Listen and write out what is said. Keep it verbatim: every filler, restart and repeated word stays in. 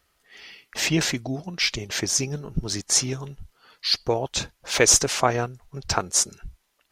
Vier Figuren stehen für Singen und Musizieren, Sport, Feste feiern und Tanzen.